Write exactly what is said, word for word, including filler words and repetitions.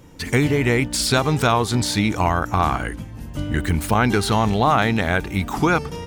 eight eight eight, seven thousand, C R I. You can find us online at equip